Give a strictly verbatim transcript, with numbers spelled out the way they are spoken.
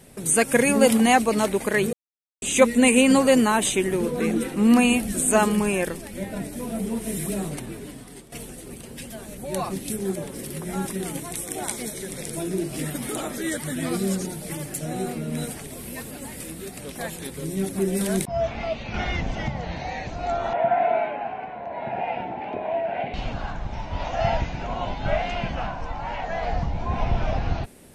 закрили небо над Україною, щоб не гинули наші люди. Ми за мир.